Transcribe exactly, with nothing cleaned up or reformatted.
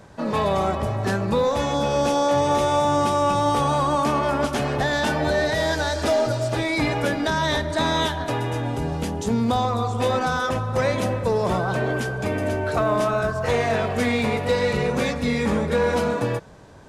More and more. And when I go to sleep at night time, tomorrow's what I'm praying for. 'Cause every day with you, girl,